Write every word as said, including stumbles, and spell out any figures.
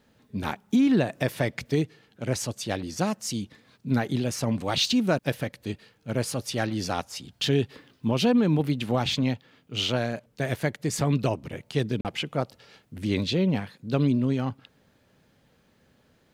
Na ile efekty resocjalizacji, na ile są właściwe efekty resocjalizacji? Czy możemy mówić właśnie, że te efekty są dobre, kiedy na przykład w więzieniach dominują